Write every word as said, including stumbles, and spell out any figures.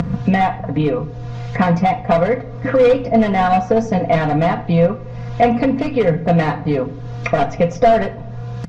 Map view. Content covered. Create an analysis and add a map view, and configure the map view. Let's get started.